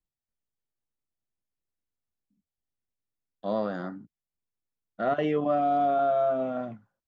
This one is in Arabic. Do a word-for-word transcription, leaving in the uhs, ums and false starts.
اه يا عم. ايوه.